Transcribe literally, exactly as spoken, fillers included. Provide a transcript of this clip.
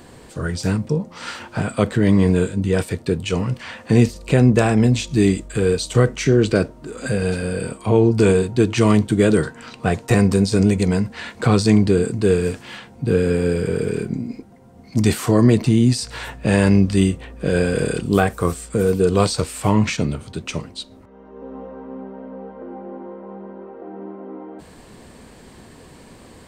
for example, uh, occurring in the, in the affected joint, and it can damage the uh, structures that uh, hold the, the joint together, like tendons and ligament, causing the, the, the deformities and the uh, lack of, uh, the loss of function of the joints.